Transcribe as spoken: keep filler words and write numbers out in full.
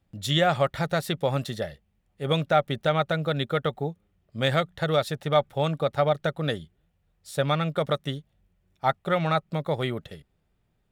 ଜିୟା ହଠାତ୍ ଆସି ପହଞ୍ଚିଯାଏ ଏବଂ ତା ପିତାମାତାଙ୍କ ନିକଟକୁ ମେହକଠାରୁ ଆସିଥିବା ଫୋନ୍ କଥାବାର୍ତ୍ତାକୁ ନେଇ ସେମାନଙ୍କ ପ୍ରତି ଆକ୍ରମଣାତ୍ମକ ହୋଇଉଠେ ।